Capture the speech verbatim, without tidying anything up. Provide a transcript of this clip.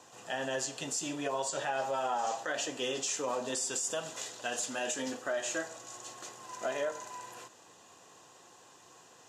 And as you can see, we also have a pressure gauge throughout this system that's measuring the pressure right here.